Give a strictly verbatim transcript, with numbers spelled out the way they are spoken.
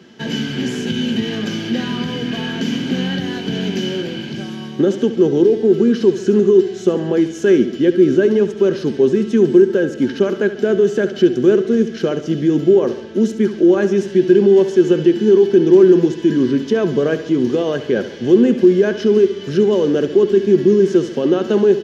Наступного року вийшов сингл «Some Might Say», який зайняв першу позицію в британських чартах та досяг четвертої в чарті Billboard. Успіх Oasis підтримувався завдяки рок-н-рольному стилю життя братів Галлахер. Вони пиячили, вживали наркотики, билися з фанатами,